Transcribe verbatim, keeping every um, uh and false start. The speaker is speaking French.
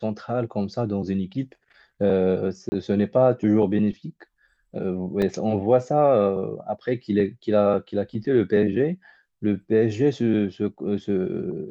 centrale comme ça dans une équipe, euh, ce, ce n'est pas toujours bénéfique. Euh, ouais, on voit ça euh, après qu'il est- qu'il a, qu'il a quitté le P S G. Le P S G se, se, se,